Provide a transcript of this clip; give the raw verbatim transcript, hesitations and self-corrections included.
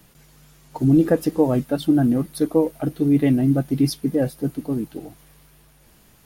Komunikatzeko gaitasuna neurtzeko hartu diren hainbat irizpide aztertuko ditugu.